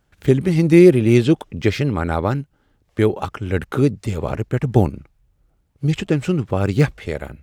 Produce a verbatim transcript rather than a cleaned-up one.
فلمہِ ہٕنٛدِ ریلیزُک جشن مناوان پیوٚو اکھ لڑکہٕ دیوارٕ پیٹھٕ بۄن۔ مےٚ چھ تٔمۍ سنٛد واریاہ پھیران۔